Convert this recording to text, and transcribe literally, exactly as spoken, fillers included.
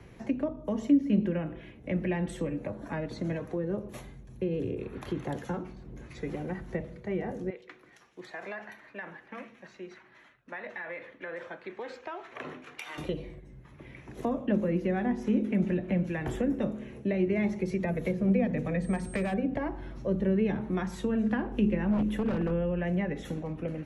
o sin cinturón, en plan suelto. A ver si me lo puedo eh, quitar. Ah, soy ya la experta ya de usar la, la mano, así, ¿vale? A ver, lo dejo aquí puesto, aquí. O lo podéis llevar así, en, pl en plan suelto. La idea es que si te apetece un día te pones más pegadita, otro día más suelta y queda muy chulo. Luego le añades un complemento